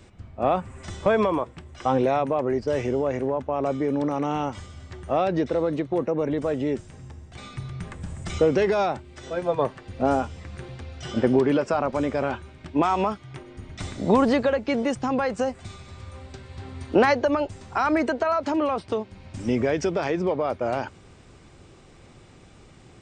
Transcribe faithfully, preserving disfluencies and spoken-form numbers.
हा होय मामा चांगल्या बाबळीचा हिरवा हिरवा पाला बिनून आणा हा जित्राबांची पोटं भरली पाहिजेत कळतंय का होय मामा हा ते गोडीला चारा पाणी करा मामा गुरुजीकडे किती दिवस थांबायचंय नाही तर मग आम्ही तर तळाव थांबलो असतो निघायचं तर आहेच बाबा आता